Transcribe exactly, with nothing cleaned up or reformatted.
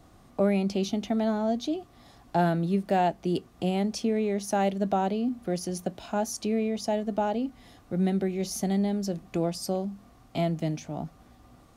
orientation terminology. Um, you've got the anterior side of the body versus the posterior side of the body. Remember your synonyms of dorsal and ventral.